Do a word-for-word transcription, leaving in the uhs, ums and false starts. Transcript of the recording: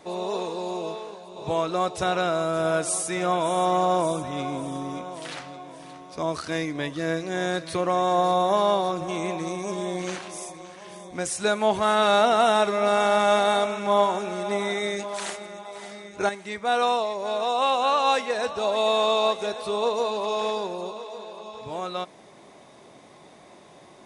بالاتر از سیاهی تا خیمه تو راهی نیست، مثل محرم ماهی نیست، رنگی برای داغ تو بالا